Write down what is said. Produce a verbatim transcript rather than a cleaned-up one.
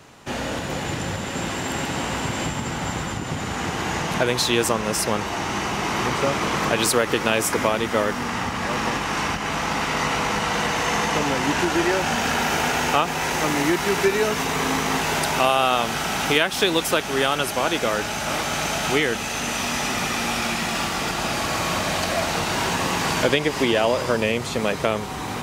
I think she is on this one. What's up? I just recognized the bodyguard. Okay. From the YouTube videos? Huh? From the YouTube videos? Um, he actually looks like Rihanna's bodyguard. Oh. Weird. I think if we yell at her name, she might come.